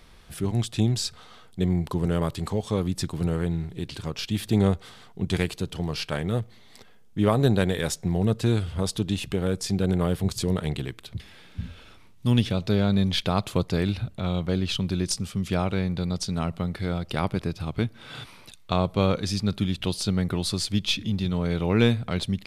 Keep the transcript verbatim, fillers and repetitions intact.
Führungsteams, neben Gouverneur Martin Kocher, Vizegouverneurin Edeltraud Stiftinger und Direktor Thomas Steiner. Wie waren denn deine ersten Monate? Hast du dich bereits in deine neue Funktion eingelebt? Nun, ich hatte ja einen Startvorteil, weil ich schon die letzten fünf Jahre in der Nationalbank gearbeitet habe. Aber es ist natürlich trotzdem ein großer Switch in die neue Rolle als Mitglied